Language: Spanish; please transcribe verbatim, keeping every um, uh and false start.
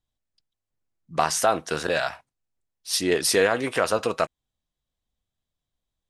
Bastante, o sea, si, si hay alguien que vas a trotar